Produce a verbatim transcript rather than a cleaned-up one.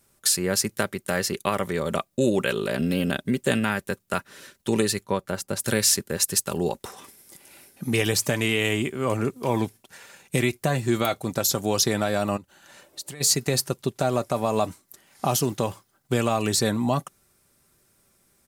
ja sitä pitäisi arvioida uudelleen, niin miten näet, että tulisiko tästä stressitestistä luopua? Mielestäni ei ole ollut erittäin hyvä, kun tässä vuosien ajan on stressitestattu tällä tavalla asuntovelallisen mak-